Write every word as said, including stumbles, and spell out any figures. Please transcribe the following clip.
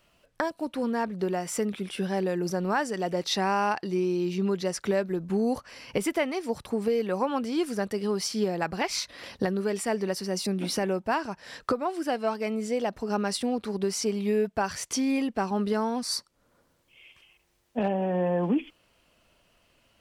incontournable de la scène culturelle lausannoise, la Dacha, les Jumeaux Jazz Club, le Bourg. Et cette année, vous retrouvez le Romandie, vous intégrez aussi la Brèche, la nouvelle salle de l'association du Salopard. Comment vous avez organisé la programmation autour de ces lieux, par style, par ambiance ? euh, Oui.